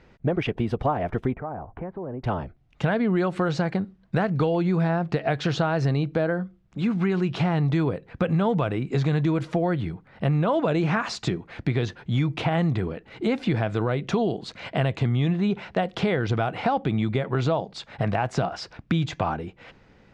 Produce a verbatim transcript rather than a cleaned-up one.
Membership fees apply after free trial. Cancel anytime. Can I be real for a second? That goal you have to exercise and eat better, you really can do it, but nobody is going to do it for you. And nobody has to, because you can do it if you have the right tools and a community that cares about helping you get results. And that's us, Beachbody.